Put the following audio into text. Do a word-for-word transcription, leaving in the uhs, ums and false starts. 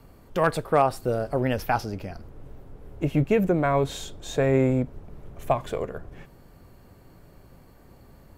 darts across the arena as fast as he can. If you give the mouse, say, fox odor,